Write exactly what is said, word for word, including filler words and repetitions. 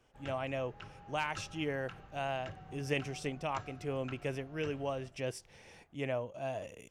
You know, I know last year uh, is interesting talking to him because it really was just, you know, uh,